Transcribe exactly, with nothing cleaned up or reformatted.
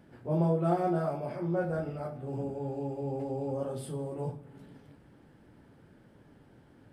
ومولانا محمدا عبده ورسوله